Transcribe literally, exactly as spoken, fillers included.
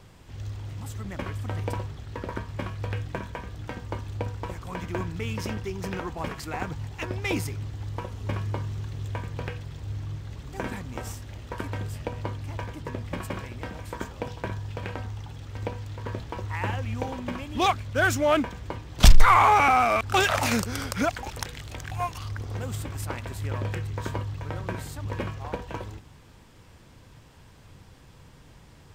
Must remember it for later. They're going to do amazing things in the robotics lab. Amazing! Know what I miss? Kittens. Can't get them in Pennsylvania, that's for sure. Al, you mini... Look! There's one! Ah! Most of the scientists here are British, but only some of them are...